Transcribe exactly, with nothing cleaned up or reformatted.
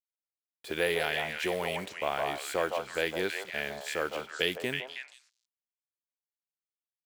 Today I am joined by Sergeant Vegas and Sergeant Bacon.